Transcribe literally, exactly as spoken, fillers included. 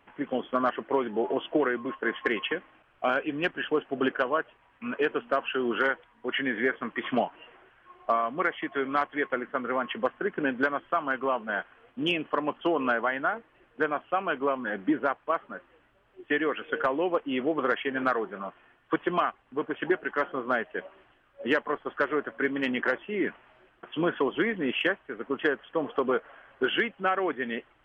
откликнулся на нашу просьбу о скорой и быстрой встрече, и мне пришлось публиковать это ставшее уже очень известным письмо. Мы рассчитываем на ответ Александра Ивановича Бастрыкина. Для нас самое главное не информационная война, для нас самое главное безопасность Сережи Соколова и его возвращение на родину. Фатима, вы по себе прекрасно знаете, я просто скажу это в применении к России, смысл жизни и счастья заключается в том, чтобы жить на родине